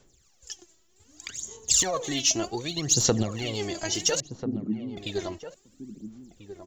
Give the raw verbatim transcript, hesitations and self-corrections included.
Все отлично, увидимся с обновлениями, а сейчас с обновлениями играм.